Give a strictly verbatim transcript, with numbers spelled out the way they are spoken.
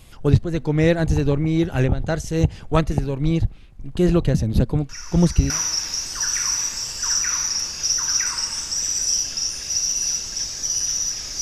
o después de comer, antes de dormir, al levantarse o antes de dormir? ¿Qué es lo que hacen? O sea, ¿cómo, cómo es que...?